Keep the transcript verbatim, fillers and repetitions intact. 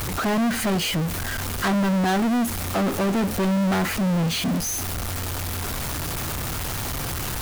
craniofacial abnormalities or other brain malformations.